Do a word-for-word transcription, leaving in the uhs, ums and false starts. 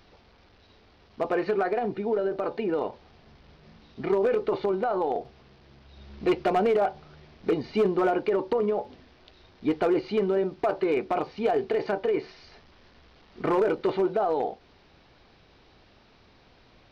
Va a aparecer la gran figura del partido, Roberto Soldado. De esta manera, venciendo al arquero Toño y estableciendo el empate parcial tres a tres. Roberto Soldado.